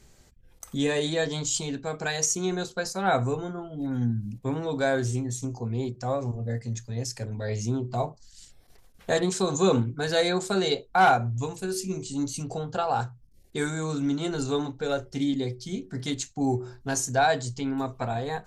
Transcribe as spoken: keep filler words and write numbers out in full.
E aí a gente tinha ido pra praia assim, e meus pais falaram, ah, vamos num, vamos num lugarzinho assim comer e tal, um lugar que a gente conhece, que era um barzinho e tal. Aí a gente falou, vamos. Mas aí eu falei, ah, vamos fazer o seguinte, a gente se encontra lá. Eu e os meninos vamos pela trilha aqui, porque, tipo, na cidade tem uma praia